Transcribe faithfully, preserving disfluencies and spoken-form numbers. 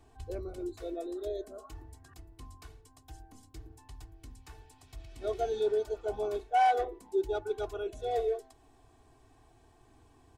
Déjame revisar la libreta. Creo que la libreta está en buen estado y usted aplica para el sello.